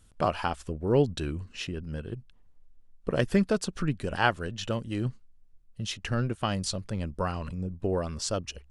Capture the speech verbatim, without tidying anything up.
About half the world do, she admitted. But I think that's a pretty good average, don't you? And she turned to find something in Browning that bore on the subject.